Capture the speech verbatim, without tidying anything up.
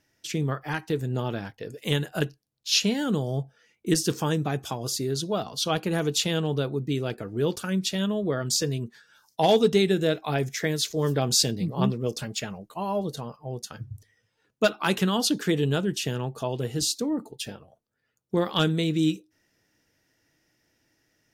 stream are active and not active. And a channel is defined by policy as well. So I could have a channel that would be like a real-time channel where I'm sending all the data that I've transformed, I'm sending mm-hmm. on the real-time channel all the time, all the time. But I can also create another channel called a historical channel where I'm maybe